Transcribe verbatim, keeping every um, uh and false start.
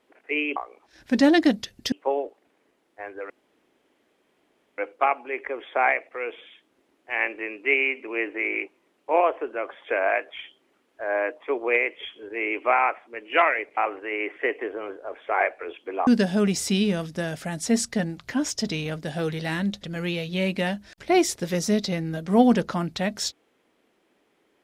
For Delegate to and the Republic of Cyprus, and indeed with the Orthodox Church, uh, to which the vast majority of the citizens of Cyprus belong. To the Holy See of the Franciscan Custody of the Holy Land, Maria Jaeger, placed the visit in the broader context